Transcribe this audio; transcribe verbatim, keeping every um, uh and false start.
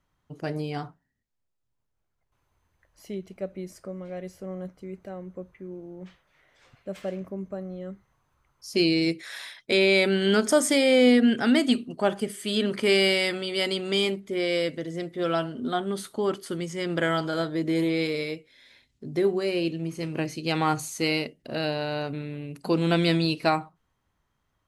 compagnia. Sì, ti capisco, magari sono un'attività un po' più da fare in compagnia. Sì, e, mm, non so se mm, a me di qualche film che mi viene in mente, per esempio l'an- l'anno scorso mi sembra ero andata a vedere The Whale, mi sembra si chiamasse, ehm, con una mia amica.